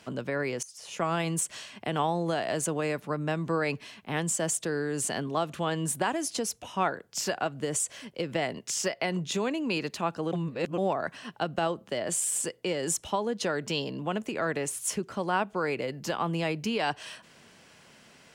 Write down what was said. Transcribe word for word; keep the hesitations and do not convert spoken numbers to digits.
on the various shrines, and all uh, as a way of remembering ancestors and loved ones. That is just part of this event. And joining me to talk a little bit more about this is Paula Jardine, one of the artists who collaborated on the idea